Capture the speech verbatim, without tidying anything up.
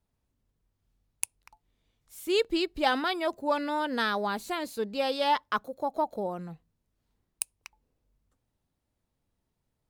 C P P amanyɔkuo no na wɔn ahyɛnsodeɛ yɛ akokɔ kɔkɔɔ no.